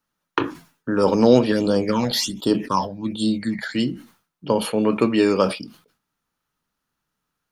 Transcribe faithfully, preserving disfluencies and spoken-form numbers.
Leur nom vient d'un gang cité par Woody Guthrie dans son autobiographie.